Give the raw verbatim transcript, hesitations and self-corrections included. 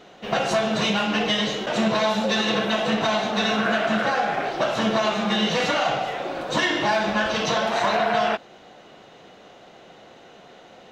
At seventeen hundred guineas, two thousand guineas, enough two thousand guineas, enough two thousand. At two thousand guineas, yes sir. two thousand at your jump,